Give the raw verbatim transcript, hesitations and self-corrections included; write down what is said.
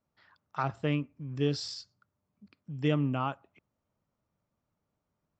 I think this them not